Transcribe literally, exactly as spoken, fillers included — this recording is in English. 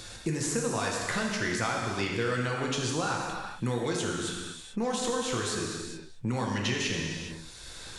In the civilized countries, I believe there are no witches left, nor wizards, nor sorceresses, nor magicians.